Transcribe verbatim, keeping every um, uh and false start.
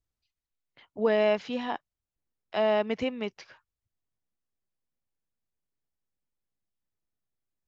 وفيها آه ميتين متر.